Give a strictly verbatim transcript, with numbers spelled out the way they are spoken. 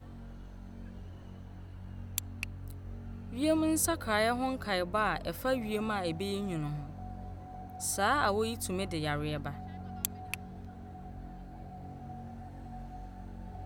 Wiem nsakrae ho nkae ba a efa wiem a ebe yinwunu ho. Saa awo yi tumi de yare ba.